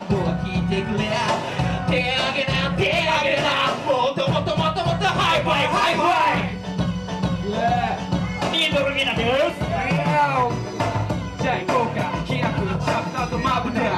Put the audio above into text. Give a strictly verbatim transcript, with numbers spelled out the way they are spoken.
とは聞いてくれ手あげな手あげなもっともっともっともっとハイファイハイファイインドルミナですじゃあ行こうか気楽チャプターとマブダ